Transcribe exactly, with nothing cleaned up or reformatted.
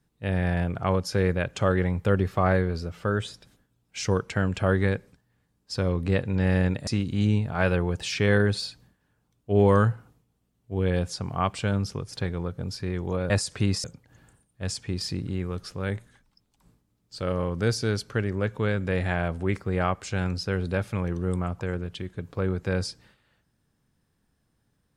And I would say that targeting thirty-five is the first short-term target. So getting in C E either with shares or with some options. Let's take a look and see what S P C E looks like. So this is pretty liquid. They have weekly options. There's definitely room out there that you could play with this.